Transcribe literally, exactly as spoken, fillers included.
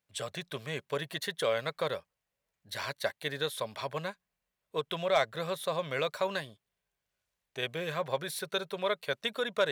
ଯଦି ତୁମେ ଏପରି କିଛି ଚୟନ କର, ଯାହା ଚାକିରିର ସମ୍ଭାବନା ଓ ତୁମର ଆଗ୍ରହ ସହ ମେଳ ଖାଉନାହିଁ, ତେବେ ଏହା ଭବିଷ୍ୟତରେ ତୁମର କ୍ଷତି କରିପାରେ।